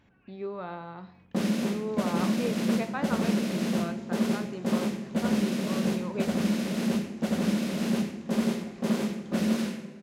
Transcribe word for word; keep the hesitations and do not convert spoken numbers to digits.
You are you are okay. You can find somewhere to sit first. Like some people, some people, you okay.